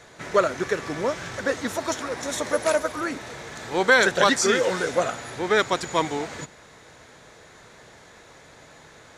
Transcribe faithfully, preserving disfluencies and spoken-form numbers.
voilà, de quelques mois, eh bien, il faut que ça se prépare avec lui. Robert Pati, voilà. Robert Pati Pambo.